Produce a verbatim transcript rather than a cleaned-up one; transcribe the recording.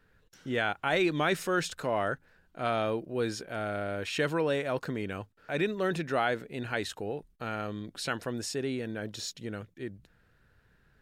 Yeah, I my first car uh, was a Chevrolet El Camino. I didn't learn to drive in high school because um, I'm from the city, and I just, you know, it,